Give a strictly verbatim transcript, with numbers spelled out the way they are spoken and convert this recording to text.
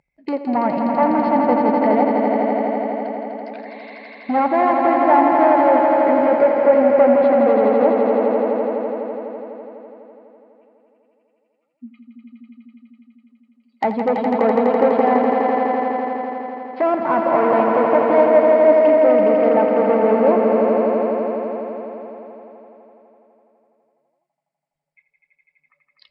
Click more information पे click करें। यहाँ पर आपको एग्जाम से रिलेटेड कोई इंफॉर्मेशन दे रही है। एजुकेशन क्वालिफिकेशन, फॉर्म आप ऑनलाइन कैसे अप्लाई कर सकते हैं इसकी पूरी डिटेल आपको दे रही है।